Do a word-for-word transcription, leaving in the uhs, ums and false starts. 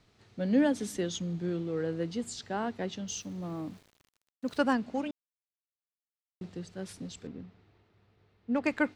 mënyra se si është mbyllur edhe gjithçka ka qenë shumë... Nuk të dhanë kur një... Të ishte asë një shpjegim. Nuk e kërk...